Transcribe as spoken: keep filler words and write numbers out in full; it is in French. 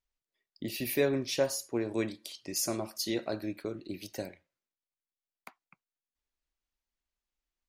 Il fit faire une chasse pour les reliques des saints martyrs Agricole et Vital.